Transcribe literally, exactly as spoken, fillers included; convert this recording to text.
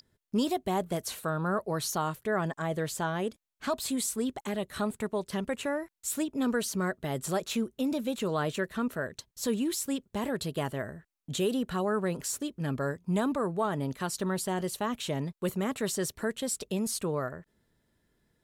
Need a bed that's firmer or softer on either side? Helps you sleep at a comfortable temperature? Sleep Number Smart Beds let you individualize your comfort, so you sleep better together. J D Power ranks Sleep Number number one in customer satisfaction with mattresses purchased in-store.